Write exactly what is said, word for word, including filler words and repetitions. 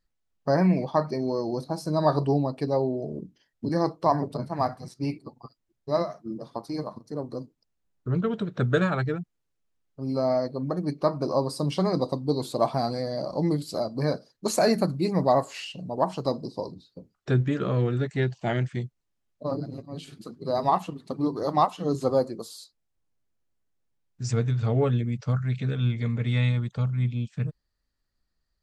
فاهم، وحد و- وتحس إنها مخدومة كده و... وليها الطعم بتاعتها مع التسبيك. لا لا، خطيرة خطيرة بجد. طب انت كنت بتتبلها على كده؟ الجمبري بيتبل اه، بس مش انا اللي بتبله الصراحه يعني. امي بس بها- بص، اي تتبيل ما بعرفش ما بعرفش اتبل خالص. تتبيل اه، والدتك هي بتتعامل فيه. اه يعني أنا ماليش في التتبيل يعني، ما اعرفش بيتبلوا بإيه، ما اعرفش غير الزبادي بس. الزبادي هو اللي بيطري كده الجمبريه، بيطري الفراخ.